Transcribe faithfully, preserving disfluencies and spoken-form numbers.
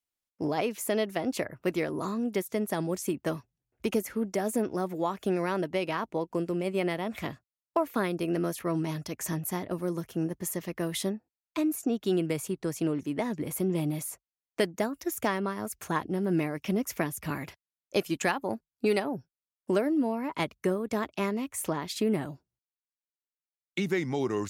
Life's an adventure with your long-distance amorcito. Because who doesn't love walking around the Big Apple con tu media naranja? Or finding the most romantic sunset overlooking the Pacific Ocean? And sneaking in besitos inolvidables in Venice. The Delta SkyMiles Platinum American Express card. If you travel, you know. Learn more at go.amex slash you know. eBay Motors